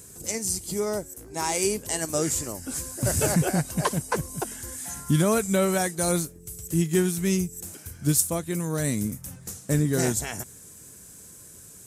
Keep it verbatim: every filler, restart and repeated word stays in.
insecure, naive, and emotional. You know what Novak does? He gives me this fucking ring, and he goes...